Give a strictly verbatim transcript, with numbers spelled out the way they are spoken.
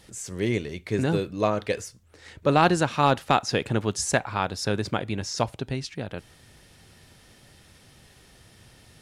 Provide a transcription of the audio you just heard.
It's really, because no. the lard gets... But lard is a hard fat, so it kind of would set harder. So this might have been a softer pastry. I don't...